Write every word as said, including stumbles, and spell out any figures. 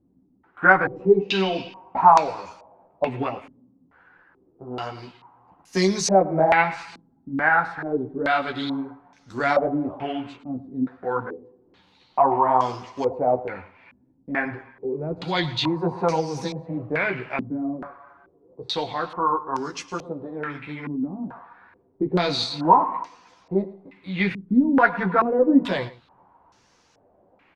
gravitational power of wealth. Um, things have mass, mass has gravity, gravity holds us in orbit around what's out there. And that's why Jesus said all the things he did about it's so hard for a rich person to enter the kingdom of God. Because look, you feel like you've got everything.